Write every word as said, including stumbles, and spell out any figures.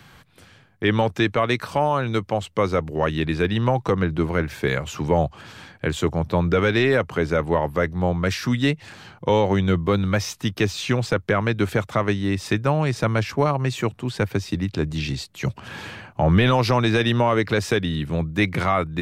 Aimantée par l'écran, elle ne pense pas à broyer les aliments comme elle devrait le faire. Souvent, elle se contente d'avaler après avoir vaguement mâchouillé. Or, une bonne mastication, ça permet de faire travailler ses dents et sa mâchoire, mais surtout, ça facilite la digestion. En mélangeant les aliments avec la salive, on dégrade